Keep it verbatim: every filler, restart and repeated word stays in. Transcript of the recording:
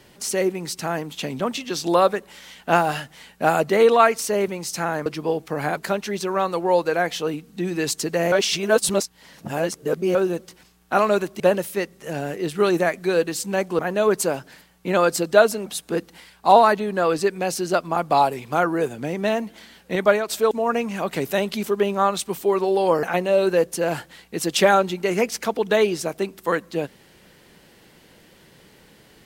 savings times change. Don't you just love it? Uh, uh, daylight savings time eligible, perhaps countries around the world that actually do this today. That I don't know that the benefit uh, is really that good. It's negligible. I know it's a, you know, it's a dozen, but all I do know is it messes up my body, my rhythm. Amen. Anybody else feel morning? Okay, thank you for being honest before the Lord. I know that uh, it's a challenging day. It takes a couple days, I think, for it to